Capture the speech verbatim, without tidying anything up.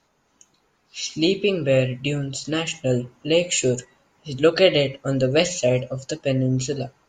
Sleeping Bear Dunes National Lakeshore is located on the west side of the peninsula.